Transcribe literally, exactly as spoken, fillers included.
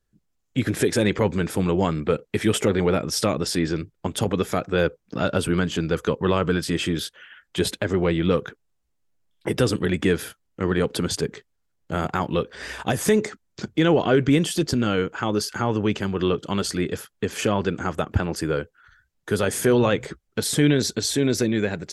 you can fix any problem in Formula One, but if you're struggling with that at the start of the season, on top of the fact that, as we mentioned, they've got reliability issues just everywhere you look, it doesn't really give a really optimistic uh, outlook. I think, you know what, I would be interested to know how this how the weekend would have looked, honestly, if if Charles didn't have that penalty, though, because I feel like as soon as as soon as they knew they had the